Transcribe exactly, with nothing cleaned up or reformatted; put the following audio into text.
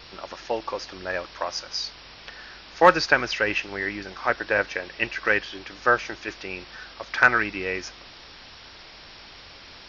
of a full custom layout process. For this demonstration, we are using HyperDevGen integrated into version fifteen of Tanner E D A's